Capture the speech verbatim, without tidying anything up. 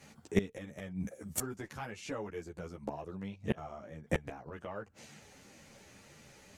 it, and, and for the kind of show it is, it doesn't bother me yeah. uh, in, in that regard.